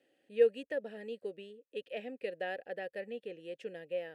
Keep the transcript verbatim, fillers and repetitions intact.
یوگیتا بہانی کو بھی ایک اہم کردار ادا کرنے کے لیے چنا گیا۔